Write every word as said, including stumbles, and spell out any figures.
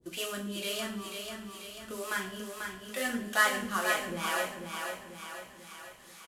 เพียงวันนี้ได้ยังรู้ไหมรู้ไหมเรื่องมันกลายเป็นข่าวใหญ่แล้ว